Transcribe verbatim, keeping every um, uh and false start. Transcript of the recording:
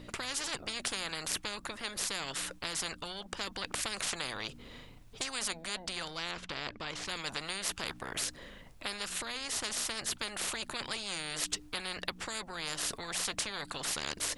President Buchanan spoke of himself as an old public functionary. He was a good deal laughed at by some of the newspapers, and the phrase has since been frequently used in an opprobrious or satirical sense.